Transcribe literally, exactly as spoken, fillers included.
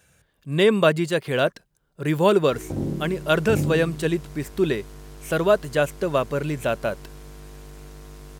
नेमबाजीच्या खेळात, रिव्हॉल्वर्स आणि अर्ध स्वयंचलित पिस्तुले सर्वात जास्त वापरली जातात.